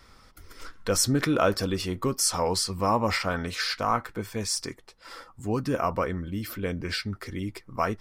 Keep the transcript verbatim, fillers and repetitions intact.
Das mittelalterliche Gutshaus war wahrscheinlich stark befestigt, wurde aber im Livländischen Krieg weitgehend